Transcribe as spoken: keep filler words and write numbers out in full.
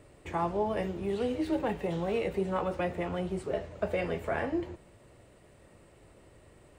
travel, and usually he's with my family. If he's not with my family, he's with a family friend.